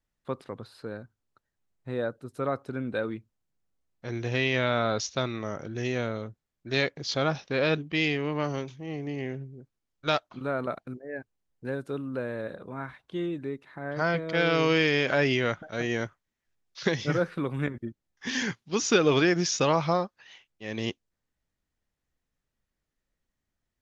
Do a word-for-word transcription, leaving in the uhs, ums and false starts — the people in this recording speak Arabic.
فترة بس. هي طلعت ترند قوي. اللي هي، استنى، اللي هي اللي هي شرحت قلبي وبهنيني. لا. لا لا، اللي هي اللي هي بتقول آه، واحكي لك حكاوي. حكاوي، ايوه ايوه. ايه ايوه. رأيك في الأغنية دي؟ بص، الأغنية دي الصراحة يعني